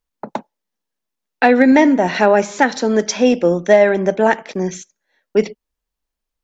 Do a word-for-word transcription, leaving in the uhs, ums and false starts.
I remember how I sat on the table there in the blackness, with